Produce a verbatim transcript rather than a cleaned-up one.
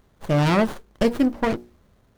Now, it's important